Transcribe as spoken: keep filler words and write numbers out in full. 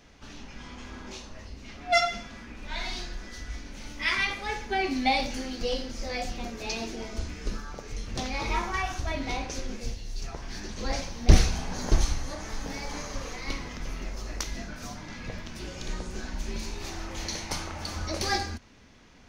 I have like my measuring so I can measure. But I have like my measuring. What measure? What's measuring that? It's like